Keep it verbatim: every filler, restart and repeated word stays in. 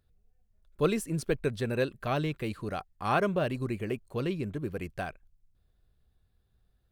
Police inspector general காலே கைஹுரா ஆரம்ப அறிகுறிகளைக் கொலை என்று விவரித்தார்.